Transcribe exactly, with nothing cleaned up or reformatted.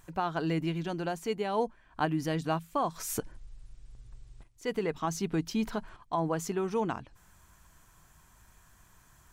par les dirigeants de la CEDEAO à l'usage de la force. C'étaient les principaux titres. En voici le journal.